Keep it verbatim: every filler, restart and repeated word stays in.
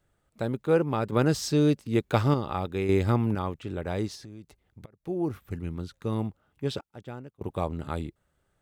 تٔمہِ کٔر مادھونَس سۭتۍ 'یہ کہاں آ گئے ہم' ناوٕچہِ لڑایہِ سۭتۍ بھرپوٗر فِلمہِ منٛز کٲم، یۄسہٕ اچانک رُکاونہٕ آیہِ۔